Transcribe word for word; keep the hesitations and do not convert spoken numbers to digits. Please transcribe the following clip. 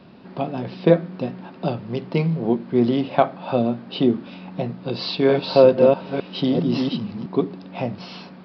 but I felt that a meeting would really help her heal and assure her that he is in good hands.